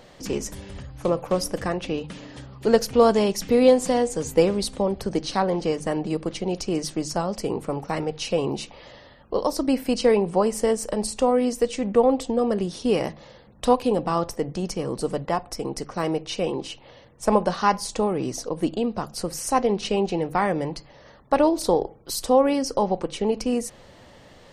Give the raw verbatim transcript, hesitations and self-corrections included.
from across the country. We'll explore their experiences as they respond to the challenges and the opportunities resulting from climate change. We'll also be featuring voices and stories that you don't normally hear, talking about the details of adapting to climate change, some of the hard stories of the impacts of sudden change in environment, but also stories of opportunities